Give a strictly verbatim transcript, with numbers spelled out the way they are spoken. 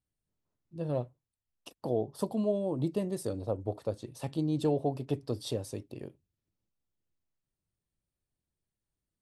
だから、結構そこも利点ですよね、多分僕たち。先に情報をゲットしやすいっていう。